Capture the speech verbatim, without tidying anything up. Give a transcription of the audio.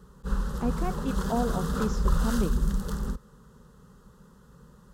I can't eat all of this soup kambing.